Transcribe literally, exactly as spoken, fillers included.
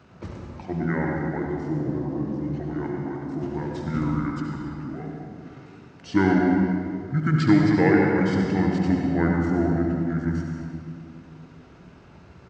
Coming out of the microphone, or coming out of the microphone, that's the area it's going to pick you up. So, you can tilt it. I, I sometimes tilt the microphone, you can leave it